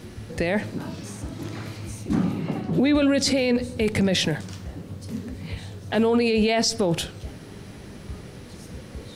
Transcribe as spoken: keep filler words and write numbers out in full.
There. We will retain a commissioner, and only a yes vote